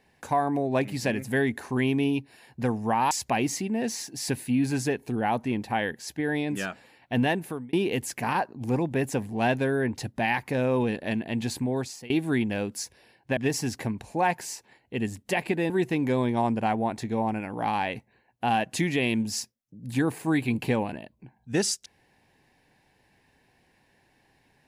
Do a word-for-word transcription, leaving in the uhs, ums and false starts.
caramel. Like you said, it's very creamy. The raw spiciness suffuses it throughout the entire experience. Yeah. And then for me, it's got little bits of leather and tobacco and, and, and just more savory notes. That this is complex. It is decadent. Everything going on that I want to go on in a rye. Uh, two James, you're freaking killing it. This